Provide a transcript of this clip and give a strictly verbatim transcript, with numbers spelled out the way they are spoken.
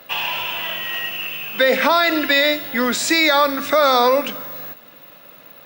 Behind me, you see unfurled